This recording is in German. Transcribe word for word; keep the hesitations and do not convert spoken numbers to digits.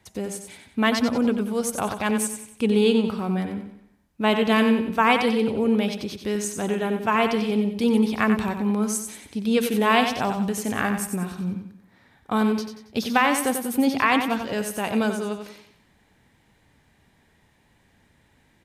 bist, manchmal unterbewusst auch ganz gelegen kommen, weil du dann weiterhin ohnmächtig bist, weil du dann weiterhin Dinge nicht anpacken musst, die dir vielleicht auch ein bisschen Angst machen. Und ich weiß, dass das nicht einfach ist, da immer so